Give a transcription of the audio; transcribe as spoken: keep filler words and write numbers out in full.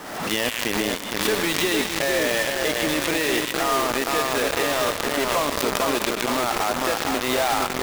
bien fini. Ce budget est équilibré en recettes et en dépenses dans le document à sept milliards